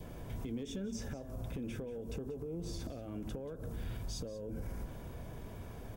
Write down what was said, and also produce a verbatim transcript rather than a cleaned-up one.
Emissions help control turbo boost, um, torque. So